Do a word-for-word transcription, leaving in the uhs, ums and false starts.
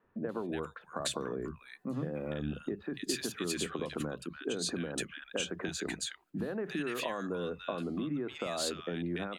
never works properly, mm-hmm. and it's just, it's just really difficult to manage, uh, to manage as a consumer. Then if you're on the on the media side and you have